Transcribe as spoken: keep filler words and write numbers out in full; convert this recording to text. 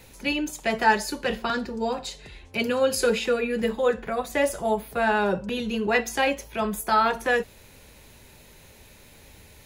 streams that are super fun to watch, and also show you the whole process of uh, building website from start.